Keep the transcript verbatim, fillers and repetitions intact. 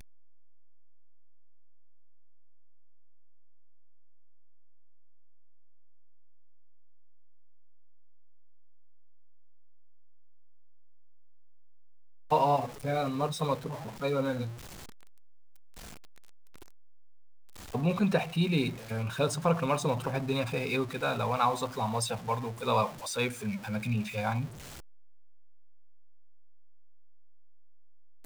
اه اه فعلا مرسى مطروح قريبة منك. طب ممكن تحكي لي آه، من خلال سفرك لمرسى مطروح الدنيا فيها ايه وكده، لو انا عاوز اطلع مصيف برضه وكده واصيف في الاماكن اللي فيها يعني.